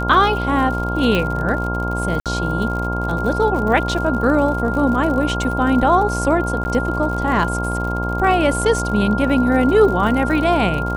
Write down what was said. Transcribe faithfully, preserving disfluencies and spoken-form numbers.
"I have here," said she, "a little wretch of a girl for whom I wish to find all sorts of difficult tasks. Pray assist me in giving her a new one every day."